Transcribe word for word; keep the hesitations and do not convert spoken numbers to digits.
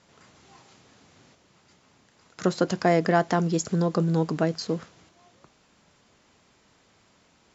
Просто такая игра, там есть много-много бойцов.